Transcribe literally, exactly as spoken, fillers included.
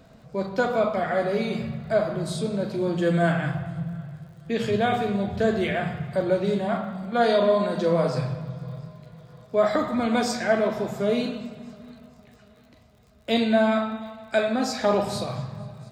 واتفق عليه أهل السنة والجماعة، بخلاف المبتدعة الذين لا يرون جوازه. وحكم المسح على الخفين إن المسح رخصة